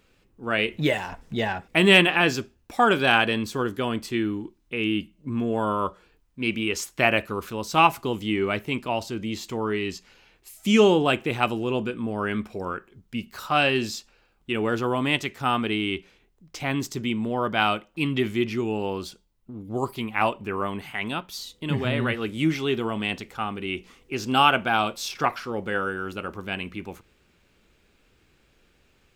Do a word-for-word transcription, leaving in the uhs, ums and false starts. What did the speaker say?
right? Yeah, yeah. And then as a part of that, and sort of going to a more maybe aesthetic or philosophical view, I think also these stories feel like they have a little bit more import because, you know, whereas a romantic comedy tends to be more about individuals working out their own hangups in a mm-hmm. way, right? Like usually the romantic comedy is not about structural barriers that are preventing people from